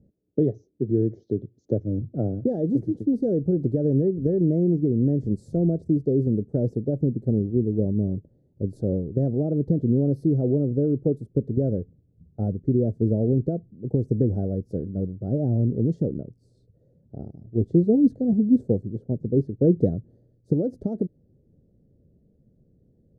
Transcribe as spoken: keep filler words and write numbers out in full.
But yes, if you're interested, it's definitely uh, yeah. It's just interesting to see how they put it together, and their their name is getting mentioned so much these days in the press. They're definitely becoming really well known, and so they have a lot of attention. You want to see how one of their reports is put together. Uh, the P D F is all linked up. Of course, the big highlights are noted by Alan in the show notes, uh, which is always kind of useful if you just want the basic breakdown. So let's talk about.